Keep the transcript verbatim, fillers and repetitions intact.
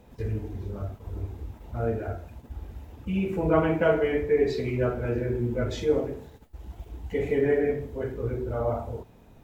adelante. Y fundamentalmente seguir atrayendo inversiones que generen puestos de trabajo